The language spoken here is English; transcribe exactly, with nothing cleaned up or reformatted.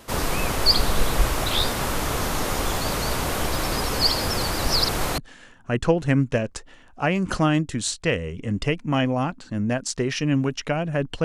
I told him that I inclined to stay and take my lot in that station in which God had placed